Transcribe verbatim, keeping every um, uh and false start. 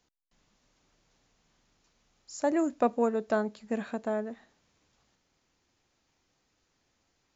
салют по полю танки грохотали